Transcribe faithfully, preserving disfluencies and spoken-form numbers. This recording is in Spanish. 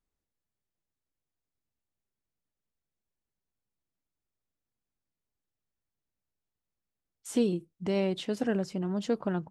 Sí, de hecho se relaciona mucho con la